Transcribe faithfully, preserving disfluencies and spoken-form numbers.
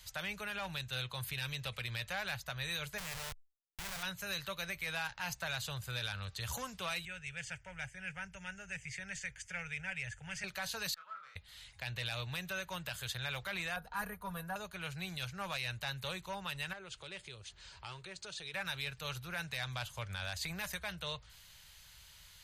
También con el aumento del confinamiento perimetral hasta mediados de enero y el avance del toque de queda hasta las once de la noche. Junto a ello, diversas poblaciones van tomando decisiones extraordinarias, como es el caso de Segorbe, que ante el aumento de contagios en la localidad ha recomendado que los niños no vayan tanto hoy como mañana a los colegios, aunque estos seguirán abiertos durante ambas jornadas. Ignacio Cantó.